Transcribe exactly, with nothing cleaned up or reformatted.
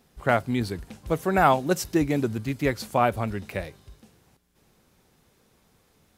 craft music, but for now, let's dig into the D T X five hundred K.